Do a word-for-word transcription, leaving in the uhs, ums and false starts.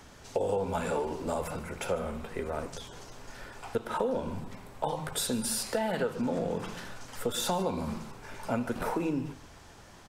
All my old love had returned, he writes. The poem opts instead of Maud for Solomon and the Queen